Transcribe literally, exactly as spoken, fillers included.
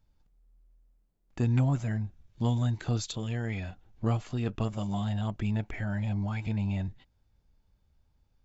The northern, lowland coastal area, roughly above the line Alpine Aperian Wageningen,